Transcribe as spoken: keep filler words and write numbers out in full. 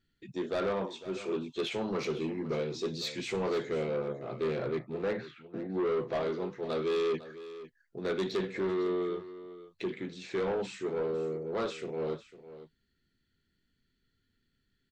des valeurs un petit peu sur l'éducation. Moi, j'avais eu bah, cette discussion avec, euh, avec avec mon ex où, euh, par exemple, on avait on avait quelques quelques différences sur euh, ouais sur euh,